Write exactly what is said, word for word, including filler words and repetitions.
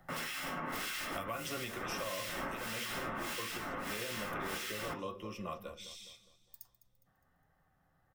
Abans de Microsoft, era més conegut pel seu paper en la creació del Lotus Notes.